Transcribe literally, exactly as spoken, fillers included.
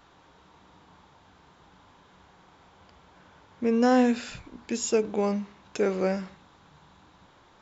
минаев бесогон тв